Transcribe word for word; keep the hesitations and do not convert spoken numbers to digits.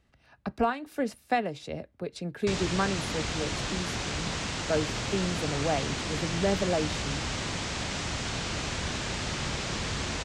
Applying for a fellowship, which included money for a PhD scheme, both fees and a wage, was a revelation.